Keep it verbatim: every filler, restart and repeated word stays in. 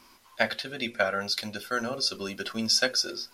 Activity patterns can differ noticeably between sexes.